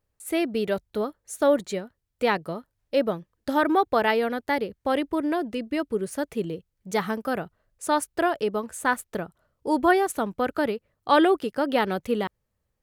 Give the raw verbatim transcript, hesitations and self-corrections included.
ସେ ବୀରତ୍ୱ, ଶୌର୍ଯ୍ୟ, ତ୍ୟାଗ ଏବଂ ଧର୍ମପରାୟଣତାରେ ପରିପୂର୍ଣ୍ଣ ଦିବ୍ୟପୁରୁଷ ଥିଲେ, ଯାହାଙ୍କର ଶସ୍ତ୍ର ଏବଂ ଶାସ୍ତ୍ର ଉଭୟ ସମ୍ପର୍କରେ ଅଲୌକିକ ଜ୍ଞାନ ଥିଲା ।